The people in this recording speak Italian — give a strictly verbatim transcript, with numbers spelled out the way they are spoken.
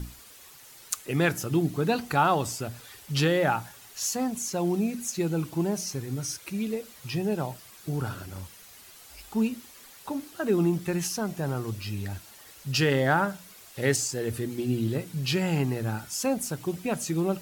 Emersa dunque dal caos, Gea, senza unirsi ad alcun essere maschile, generò Urano. E qui compare un'interessante analogia. Gea, essere femminile, genera, senza accoppiarsi con alcun